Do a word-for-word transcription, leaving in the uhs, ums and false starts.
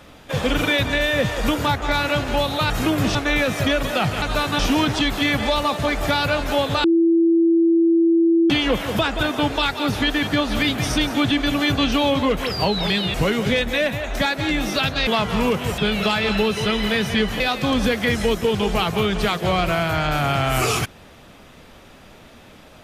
René, numa carambola, num meia esquerda, na chute, que bola foi carambola. Batendo o Marcos Felipe aos vinte e cinco, diminuindo o jogo. Aumento foi o René, camisa Fla-Flu, dando a emoção nesse meia dúzia. Quem botou no barbante agora?